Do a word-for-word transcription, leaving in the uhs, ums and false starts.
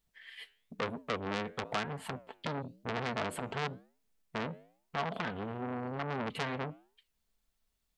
Đúng, ở ở quán xăm trong người ta hay gọi là xăm thơm. Đấy, nó khoảng năm nghìn một chai thôi.